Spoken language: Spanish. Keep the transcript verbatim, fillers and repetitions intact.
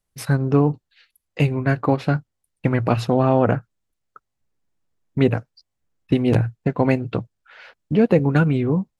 Pensando en una cosa que me pasó ahora. Mira, sí, mira, te comento. Yo tengo un amigo